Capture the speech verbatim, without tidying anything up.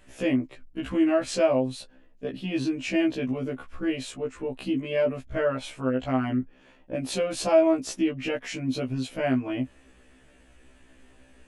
think, between ourselves, that he is enchanted with a caprice which will keep me out of Paris for a time, and so silence the objections of his family.